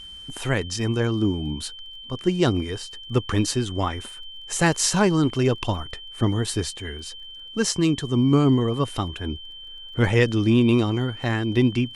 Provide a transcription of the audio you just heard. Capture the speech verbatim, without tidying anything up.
threads in their looms, but the youngest, the prince's wife, sat silently apart from her sisters, listening to the murmur of a fountain, her head leaning on her hand in deep